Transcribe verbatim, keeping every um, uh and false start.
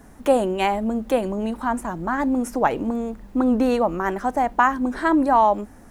เก่งไงมึงเก่งมึงมีความสามารถมึงสวยมึงมึงดีกว่ามันเข้าใจปะมึงห้ามยอม